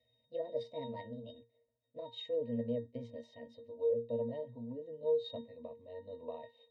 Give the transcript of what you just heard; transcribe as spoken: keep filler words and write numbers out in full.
You understand my meaning. Not shrewd in the mere business sense of the word, but a man who really knows something about men and life.